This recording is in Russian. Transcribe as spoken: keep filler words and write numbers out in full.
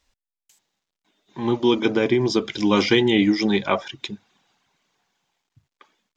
Мы благодарим за предложение Южной Африки.